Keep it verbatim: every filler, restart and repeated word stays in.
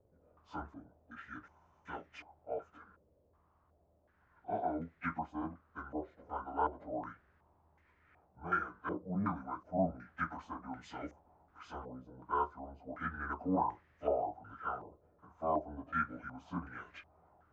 Something that he had felt often. Uh-oh, Dipper said, and rushed to find the laboratory. Man, that really went through me, Dipper said to himself. For some reason, the bathrooms were hidden in a corner, far from the counter, and far from the table he was sitting at.